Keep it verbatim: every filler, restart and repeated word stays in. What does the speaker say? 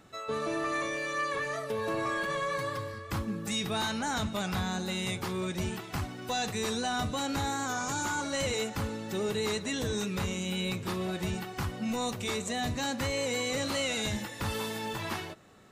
दीवाना बना ले गोरी पगला बना ले, तोरे दिल में गोरी मोके जगह दे ले।